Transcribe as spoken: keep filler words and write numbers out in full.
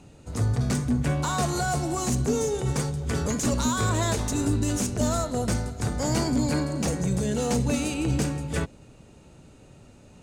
Our love was good until I had to discover mm-hmm, that you went away.